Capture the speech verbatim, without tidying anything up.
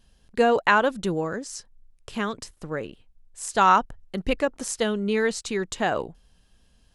Go out of doors, count three, stop, and pick up the stone nearest to your toe.